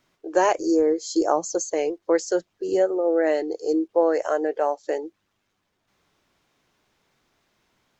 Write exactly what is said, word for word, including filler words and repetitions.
That year she also sang for Sophia Loren in Boy on a Dolphin.